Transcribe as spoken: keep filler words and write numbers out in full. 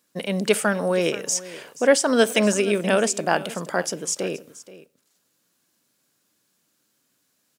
in different ways. What are some of the things that you've noticed about different parts of the state?